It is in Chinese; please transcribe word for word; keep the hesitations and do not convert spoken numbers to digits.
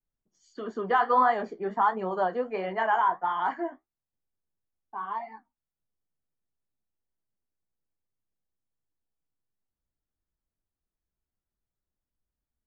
暑暑假工啊，有有啥牛的，就给人家打打杂。啥呀？